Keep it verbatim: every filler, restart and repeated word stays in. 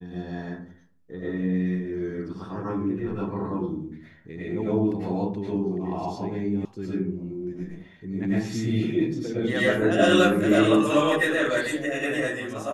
آه، آه، تخرج من كده بره ال- آه، جو التوتر والعصبية ال- النفسي بسبب هي في الشغل الاغلب في الاغلب والماديات. طالما كده يبقى اكيد دي اغاني قديمه، صح؟